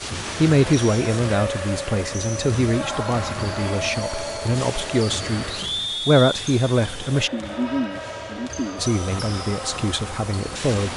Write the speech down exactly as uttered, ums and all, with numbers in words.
He made his way in and out of these places until he reached a bicycle dealer's shop in an obscure street, whereat he had left a machine this evening under the excuse of having it furrowed